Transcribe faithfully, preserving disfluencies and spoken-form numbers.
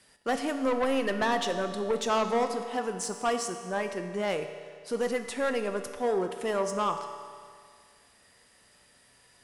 Let him the wane imagine unto which our vault of heaven sufficeth night and day, so that in turning of its pole it fails not.